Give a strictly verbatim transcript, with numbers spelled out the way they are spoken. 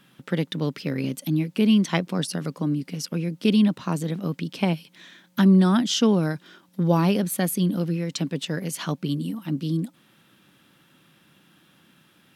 predictable periods and you're getting type four cervical mucus or you're getting a positive O P K, I'm not sure why obsessing over your temperature is helping you. I'm being